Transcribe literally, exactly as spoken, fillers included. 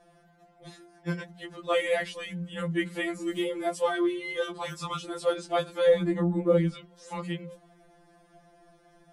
And people like actually, you know, big fans of the game. That's why we uh, play it so much, and that's why, despite the fact I think Aruma is a fucking